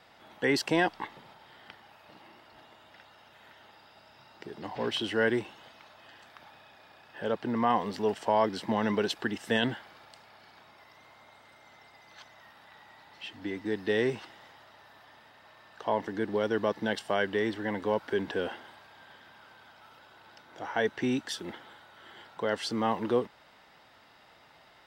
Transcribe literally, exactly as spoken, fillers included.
base camp. Getting the horses ready. Head up in the mountains. A little fog this morning, but it's pretty thin. Should be a good day. Calling for good weather about the next five days. We're going to go up into the high peaks and go after some mountain goat.